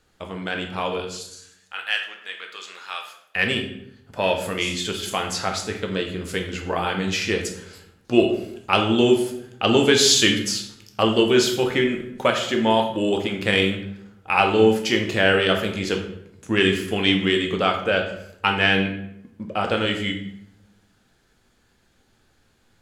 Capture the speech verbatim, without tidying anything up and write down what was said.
having many powers, and Edward Nigma doesn't have any, apart from he's just fantastic at making things rhyme and shit. But I love, I love his suit. I love his fucking question mark walking cane. I love Jim Carrey. I think he's a really funny, really good actor. And then I don't know if you